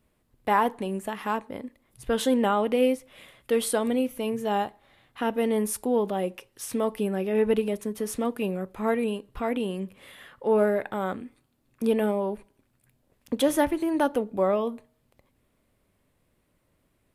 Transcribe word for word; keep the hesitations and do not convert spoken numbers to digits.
bad things that happen. Especially nowadays, there's so many things that happen in school, like smoking, like everybody gets into smoking or partying, partying, or, um, you know, just everything that the world